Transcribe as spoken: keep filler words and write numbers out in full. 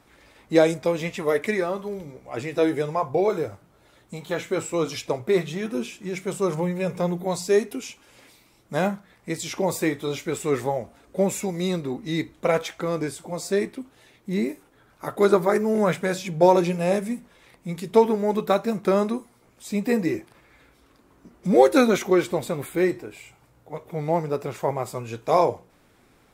E aí então a gente vai criando, um, a gente está vivendo uma bolha em que as pessoas estão perdidas e as pessoas vão inventando conceitos, né? Esses conceitos as pessoas vão consumindo e praticando esse conceito e a coisa vai numa espécie de bola de neve em que todo mundo está tentando se entender. Muitas das coisas que estão sendo feitas com o nome da transformação digital